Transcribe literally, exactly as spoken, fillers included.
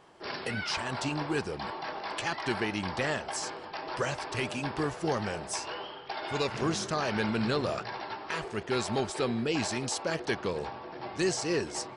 Enchanting rhythm, captivating dance, breathtaking performance. For the first time in Manila, Africa's most amazing spectacle. This is